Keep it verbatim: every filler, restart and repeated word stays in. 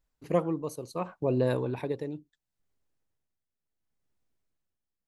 فراخ بالبصل صح ولا ولا حاجة تاني؟